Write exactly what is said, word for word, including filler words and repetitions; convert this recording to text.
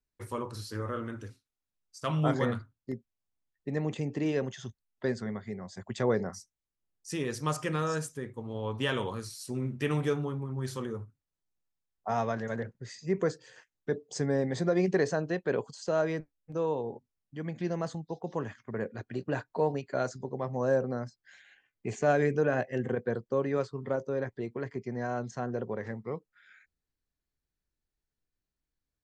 qué fue lo que sucedió realmente. Está muy Ah, genial. buena. Y tiene mucha intriga, mucho suspenso, me imagino. Se escucha buena. Sí, es más que nada este como diálogo, es un, tiene un guión muy, muy, muy sólido. Ah, vale, vale. Pues sí, pues me- se me, me suena bien interesante, pero justo estaba viendo, yo me inclino más un poco por las, por las películas cómicas, un poco más modernas. Estaba viendo la- el repertorio hace un rato de las películas que tiene Adam Sandler, por ejemplo.